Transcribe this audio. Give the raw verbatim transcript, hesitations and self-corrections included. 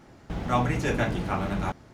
เราไม่ได้เจอกันกี่ครั้งแล้วนะครับ